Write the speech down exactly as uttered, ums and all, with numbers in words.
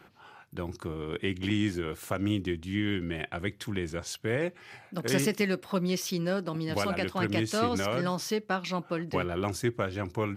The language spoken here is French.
Donc, euh, Église, famille de Dieu, mais avec tous les aspects. Donc, ça, et, c'était le premier synode en dix-neuf cent quatre-vingt-quatorze, voilà, synode, lancé par Jean-Paul deux. Voilà, lancé par Jean-Paul